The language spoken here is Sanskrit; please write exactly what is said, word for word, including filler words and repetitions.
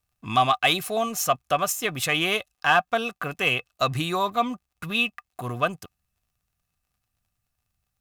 मम ऐफोन् सप्तमस्य विषये आपल् कृते अभियोगं ट्वीट् कुर्वन्तु।